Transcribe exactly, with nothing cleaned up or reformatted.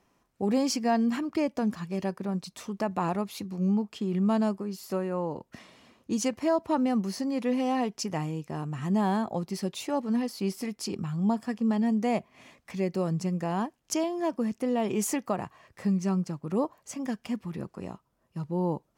오랜 시간 함께했던 가게라 그런지 둘 다 말없이 묵묵히 일만 하고 있어요. 이제 폐업하면 무슨 일을 해야 할지 나이가 많아 어디서 취업은 할 수 있을지 막막하기만 한데 그래도 언젠가 쨍하고 해뜰 날 있을 거라 긍정적으로 생각해 보려고요. 여보,